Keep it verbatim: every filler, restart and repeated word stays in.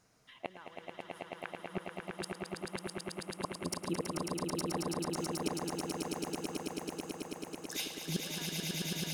And that way